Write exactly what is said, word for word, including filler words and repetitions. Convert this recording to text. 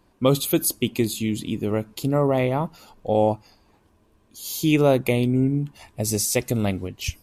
Most of its speakers use either a Kinaray or Hiligaynon as a second language.